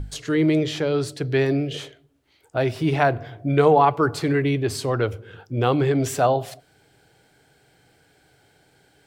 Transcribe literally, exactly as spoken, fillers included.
streaming shows to binge. Uh, he had no opportunity to sort of numb himself.